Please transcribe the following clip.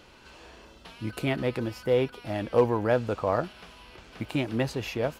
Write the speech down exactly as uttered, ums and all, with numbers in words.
You can't make a mistake and over rev the car. You can't miss a shift.